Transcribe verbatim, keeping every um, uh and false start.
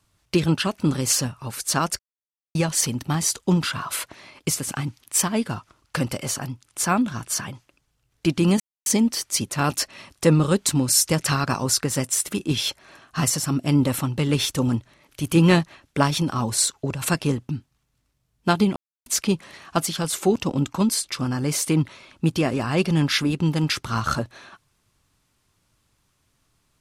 Deren Schattenrisse auf Zart ja sind meist unscharf. Ist es ein Zeiger, könnte es ein Zahnrad sein. Die Dinge sind, Zitat, dem Rhythmus der Tage ausgesetzt, wie ich, heißt es am Ende von Belichtungen. Die Dinge bleichen aus oder vergilben. Nadine Orlitzky hat sich als Foto- und Kunstjournalistin mit der ihr eigenen schwebenden Sprache